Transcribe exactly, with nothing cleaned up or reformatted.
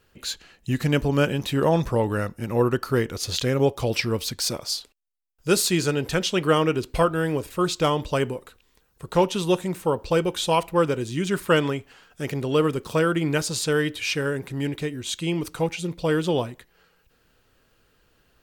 you can implement into your own program in order to create a sustainable culture of success. This season, Intentionally Grounded is partnering with First Down Playbook. For coaches looking for a playbook software that is user-friendly and can deliver the clarity necessary to share and communicate your scheme with coaches and players alike,